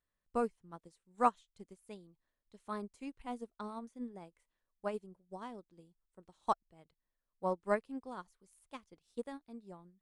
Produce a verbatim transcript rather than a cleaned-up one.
Both mothers rushed to the scene to find two pairs of arms and legs waving wildly from the hotbed, while broken glass was scattered hither and yon.